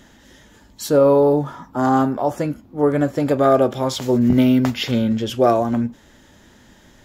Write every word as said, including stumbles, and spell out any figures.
So, um, I'll think, we're gonna think about a possible name change as well, and I'm